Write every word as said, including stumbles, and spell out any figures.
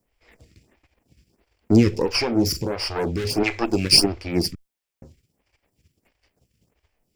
Нет, о чем не спрашивай, больше не буду машинки есть.